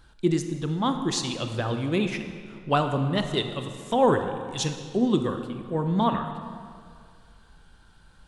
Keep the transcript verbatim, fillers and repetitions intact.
It is the democracy of valuation, while the method of authority is an oligarchy or monarchy.